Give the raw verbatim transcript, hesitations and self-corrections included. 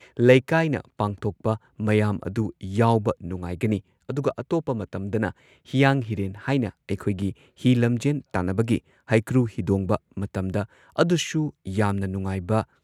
ꯂꯩꯀꯥꯏꯅ ꯄꯥꯡꯊꯣꯛꯄ ꯃꯌꯥꯝ ꯑꯗꯨ ꯌꯥꯎꯕ ꯅꯨꯡꯉꯥꯏꯒꯅꯤ ꯑꯗꯨꯒ ꯑꯇꯣꯞꯄ ꯃꯇꯝꯗꯅ ꯍꯤꯌꯥꯡ ꯍꯤꯔꯦꯟ ꯍꯥꯏꯅ ꯑꯩꯈꯣꯏꯒꯤ ꯍꯤ ꯂꯝꯖꯦꯟ ꯇꯥꯟꯅꯕꯒꯤ ꯍꯩꯀ꯭ꯔꯨ ꯍꯤꯗꯣꯡꯕ ꯃꯇꯝꯗ ꯑꯗꯨꯁꯨ ꯌꯥꯝꯅ ꯅꯨꯡꯉꯥꯏꯕ